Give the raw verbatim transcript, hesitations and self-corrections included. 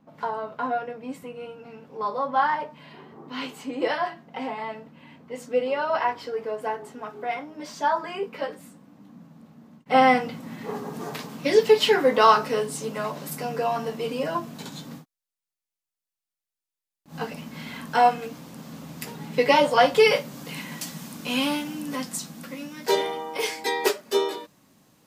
Um, I'm going to be singing Lullaby by Tia, and this video actually goes out to my friend Michelle Lee, cause and here's a picture of her dog, cause you know it's gonna go on the video. Okay, um, if you guys like it, and that's pretty much it.